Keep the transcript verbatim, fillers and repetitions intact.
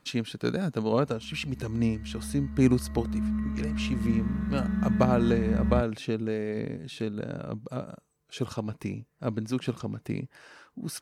אנשים שאתה יודע, אתה רואה את האנשים שמתאמנים, שעושים פעילות ספורטיבית, בגיל להם שבעים, הבעל, הבעל של, של, של חמתי, הבן זוג של חמתי, הוא